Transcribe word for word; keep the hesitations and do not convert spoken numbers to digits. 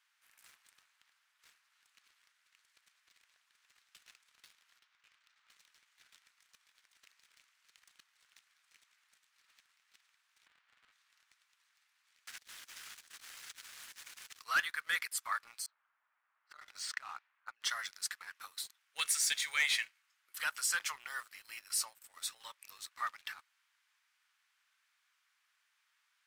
Glad you could make it, Spartans. This is Scott. I'm in charge of this command post. What's the situation? We've got the central nerve of the elite assault force holed up in those apartment towers.